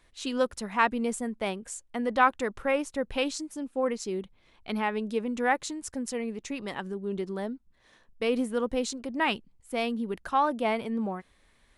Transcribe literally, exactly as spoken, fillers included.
She looked her happiness and thanks, and the doctor praised her patience and fortitude, and having given directions concerning the treatment of the wounded limb, bade his little patient good night, saying he would call again in the morning.